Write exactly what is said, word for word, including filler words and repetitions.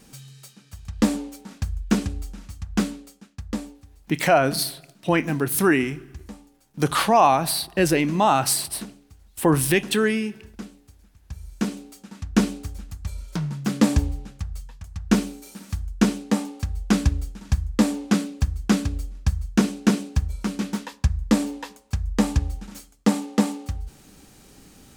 Because, point number three, the cross is a must for victory